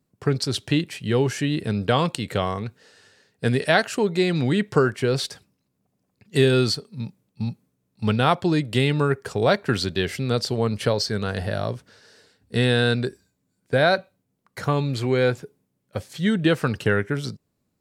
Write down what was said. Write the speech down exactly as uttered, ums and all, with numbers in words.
Princess Peach, Yoshi, and Donkey Kong. And the actual game we purchased is M- Monopoly Gamer Collector's Edition. That's the one Chelsea and I have. And that comes with a few different characters.